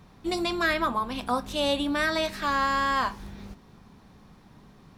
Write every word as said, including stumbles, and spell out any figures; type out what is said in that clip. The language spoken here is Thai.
นิดนึงได้ไหมหมอมองไม่เห็นโอเคดีมากเลยค่ะ